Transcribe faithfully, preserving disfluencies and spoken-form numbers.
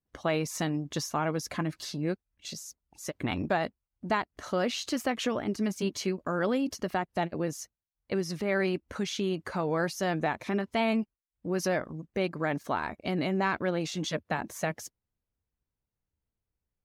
place and just thought it was kind of cute, which is sickening. But that push to sexual intimacy too early, to the fact that it was it was very pushy, coercive, that kind of thing, was a big red flag. And in that relationship, that sex